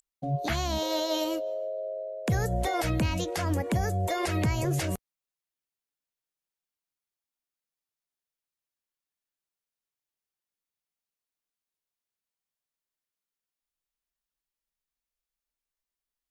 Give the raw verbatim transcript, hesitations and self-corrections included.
Yeah, tutu, nadie como tutu, no hay un sus.